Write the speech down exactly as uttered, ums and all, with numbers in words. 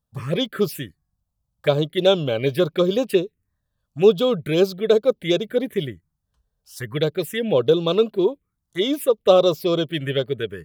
ଭାରି ଖୁସି, କାହିଁକିନା ମ୍ୟାନେଜର କହିଲେ ଯେ ମୁଁ ଯୋଉ ଡ୍ରେସ୍‌ଗୁଡ଼ାକ ତିଆରି କରିଥିଲି, ସେଗୁଡ଼ାକ ସିଏ ମଡ଼େଲମାନଙ୍କୁ ଏଇ ସପ୍ତାହର ଶୋ'ରେ ପିନ୍ଧିବାକୁ ଦେବେ ।